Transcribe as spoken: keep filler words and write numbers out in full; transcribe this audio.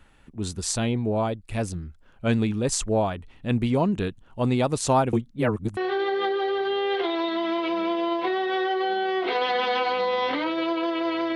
It was the same wide chasm, only less wide, and beyond it, on the other side of Yarragut,